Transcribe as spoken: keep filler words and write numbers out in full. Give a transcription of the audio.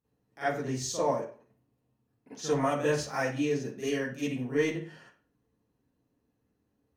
after they saw it. So my best idea is that they are getting rid